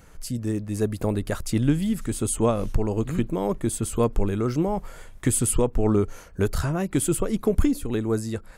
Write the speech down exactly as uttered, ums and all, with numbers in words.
Des, des habitants des quartiers le vivent, que ce soit pour le recrutement, que ce soit pour les logements, que ce soit pour le, le travail, que ce soit y compris sur les loisirs.